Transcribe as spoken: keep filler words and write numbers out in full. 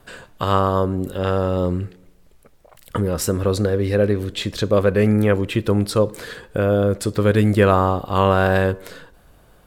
A, a měl jsem hrozné výhrady vůči třeba vedení a vůči tomu, co, co to vedení dělá, ale